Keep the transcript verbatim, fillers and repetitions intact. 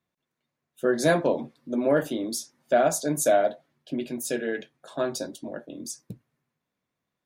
For example, the morphemes "fast" and "sad" can be considered content morphemes.